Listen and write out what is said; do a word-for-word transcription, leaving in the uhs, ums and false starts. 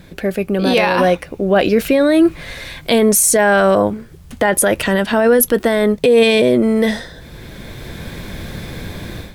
perfect no matter yeah. like what you're feeling. And so that's like kind of how I was. But then in